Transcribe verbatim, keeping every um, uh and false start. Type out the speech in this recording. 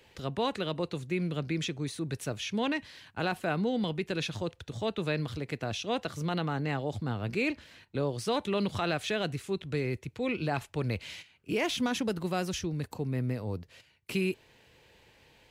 רבות, לרבות עובדים רבים שגויסו בצו שמונה. על אף האמור, מרבית הלשכות פתוחות ובהן מחלקת האשרות, אך זמן המענה ארוך מהרגיל. לאור זאת, לא נוכל לאפשר עדיפות בטיפול לאף פונה. יש משהו בתגובה הזו שהוא מקומם מאוד. כי